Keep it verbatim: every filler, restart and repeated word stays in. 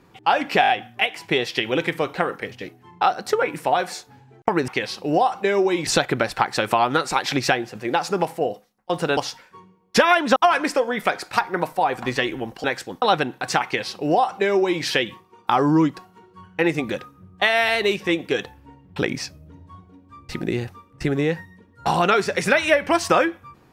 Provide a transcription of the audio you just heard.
Okay, ex-P S G. We're looking for current P S G. Uh, two eighty-fives, probably the kiss. What do we? Second best pack so far, and that's actually saying something. That's number four. On to the boss. Time's up. All right, Mister Reflex, pack number five of these eighty-one. Next one. eleven attackers. What do we see? All right. Anything good? Anything good? Please. Team of the year. Team of the year. Oh, no, it's, it's an eighty-eight plus, though.